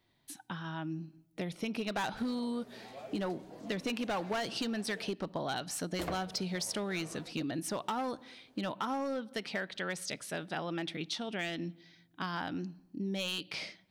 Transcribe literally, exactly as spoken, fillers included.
Um, they're thinking about who, you know, they're thinking about what humans are capable of. So they love to hear stories of humans. So all, you know, all of the characteristics of elementary children um, make